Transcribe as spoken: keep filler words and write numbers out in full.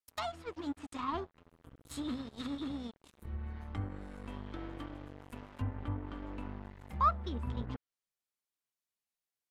space with me today. Jeez. Obviously,